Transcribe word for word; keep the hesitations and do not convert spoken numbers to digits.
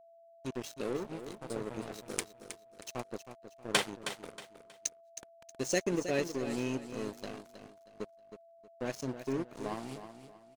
either slow or really slow. Chocolate, chocolate, chocolate. The second device we'll need is uh, the, the crescent tube, long